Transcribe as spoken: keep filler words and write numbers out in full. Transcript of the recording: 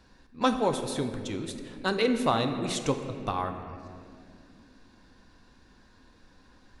My horse was soon produced, and in fine we struck a bargain.